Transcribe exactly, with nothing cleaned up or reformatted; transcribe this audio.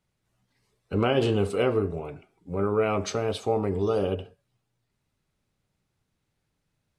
Imagine if everyone went around transforming lead